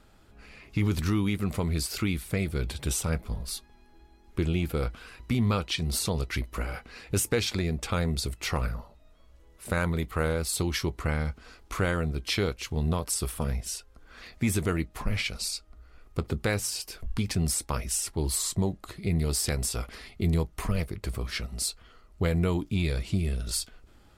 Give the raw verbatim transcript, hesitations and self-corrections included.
He withdrew even from his three favored disciples. Believer, be much in solitary prayer, especially in times of trial. Family prayer, social prayer, prayer in the church will not suffice. These are very precious, but the best beaten spice will smoke in your censer, in your private devotions, where no ear hears,